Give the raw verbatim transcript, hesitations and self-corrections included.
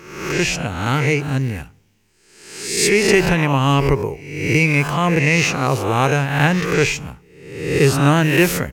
Krishna Chaitanya. Sri Chaitanya Mahaprabhu, being a combination of Radha and Krishna, is non-different